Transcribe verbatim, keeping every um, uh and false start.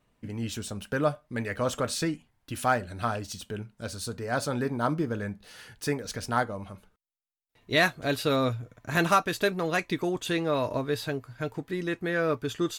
Vinicius som spiller, men jeg kan også godt se de fejl, han har i sit spil. Altså, så det er sådan lidt en ambivalent ting, der skal snakke om ham. Ja, altså, han har bestemt nogle rigtig gode ting, og, og hvis han, han kunne blive lidt mere beslutsom